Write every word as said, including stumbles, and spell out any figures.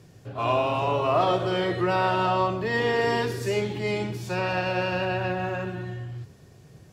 All other ground is sinking sand.